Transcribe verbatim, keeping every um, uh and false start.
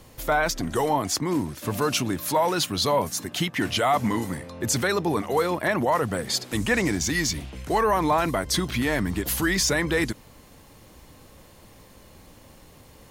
fast and go on smooth for virtually flawless results that keep your job moving. It's available in oil and water-based, and getting it is easy. Order online by two p.m. and get free same-day